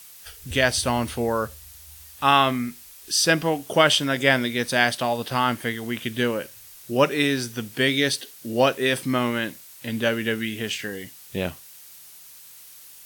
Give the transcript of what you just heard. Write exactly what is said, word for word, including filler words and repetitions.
Gaston for. Um, simple question again that gets asked all the time. Figure we could do it. What is the biggest what if moment in W W E history? Yeah.